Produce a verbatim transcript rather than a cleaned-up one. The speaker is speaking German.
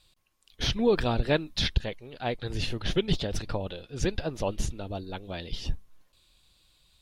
Schnurgerade Rennstrecken eignen sich für Geschwindigkeitsrekorde, sind ansonsten aber langweilig.